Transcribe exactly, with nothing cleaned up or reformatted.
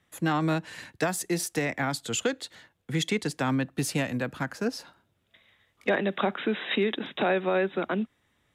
Aufnahme. Das ist der erste Schritt. Wie steht es damit bisher in der Praxis? Ja, in der Praxis fehlt es teilweise an